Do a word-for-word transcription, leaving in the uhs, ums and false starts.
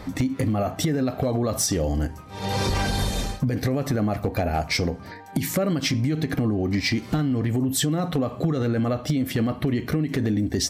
e malattie della coagulazione. Bentrovati da Marco Caracciolo. I farmaci biotecnologici hanno rivoluzionato la cura delle malattie infiammatorie croniche dell'intestino.